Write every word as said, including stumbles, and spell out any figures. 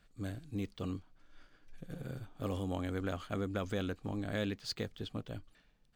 med nitton, eller hur många vi blir. Ja, vi blir väldigt många. Jag är lite skeptisk mot det.